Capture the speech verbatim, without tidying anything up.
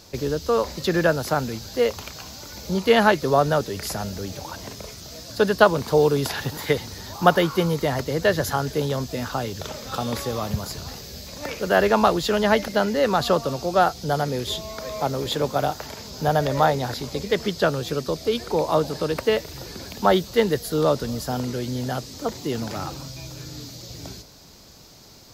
野球だと一塁ランナー三塁行ってにてん入ってワンアウトいちさん塁とかね、それで多分盗塁されてまたいってんにてん入って下手したらさんてんよんてん入る可能性はありますよね。ただあれがまあ後ろに入ってたんで、まあ、ショートの子が斜め後あの後ろから斜め前に走ってきてピッチャーの後ろ取っていっこアウト取れて、まあ、いってんでツーアウトにさん塁になったっていうのが